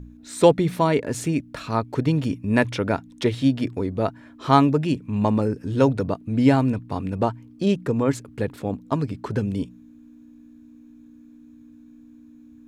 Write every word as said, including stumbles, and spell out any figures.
Shopify ꯑꯁꯤ ꯊꯥ ꯈꯨꯗꯤꯡꯒꯤ ꯅꯠꯇ꯭ꯔꯒ ꯆꯍꯤꯒꯤ ꯑꯣꯏꯕ ꯍꯥꯡꯕꯒꯤ ꯃꯃꯜ ꯂꯧꯗꯕ ꯃꯤꯌꯥꯝꯅ ꯄꯥꯝꯅꯕ ꯏ ꯀꯃꯔꯁ ꯄ꯭ꯂꯦꯠꯐꯣꯔꯝ ꯑꯃꯒꯤ ꯈꯨꯗꯝꯅꯤ꯫